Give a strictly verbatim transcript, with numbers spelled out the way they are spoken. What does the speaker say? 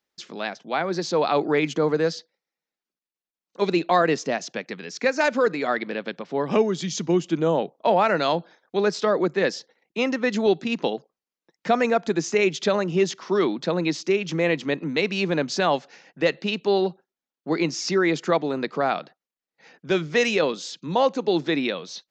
for last. Why was I so outraged over this? Over the artist aspect of this. Because I've heard the argument of it before. How is he supposed to know? Oh, I don't know. Well, let's start with this. Individual people coming up to the stage telling his crew, telling his stage management, and maybe even himself, that people were in serious trouble in the crowd. The videos, multiple videos